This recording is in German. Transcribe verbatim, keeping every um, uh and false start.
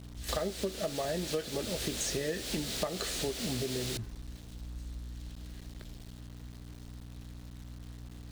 Frankfurt am Main sollte man offiziell in Bankfurt umbenennen.